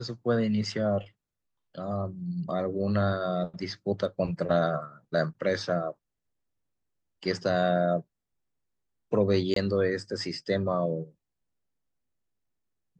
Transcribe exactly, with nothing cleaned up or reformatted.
se puede iniciar am, alguna disputa contra la empresa que está proveyendo este sistema o